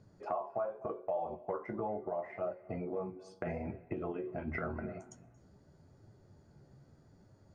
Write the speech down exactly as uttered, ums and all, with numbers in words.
Top five football in Portugal, Russia, England, Spain, Italy, and Germany.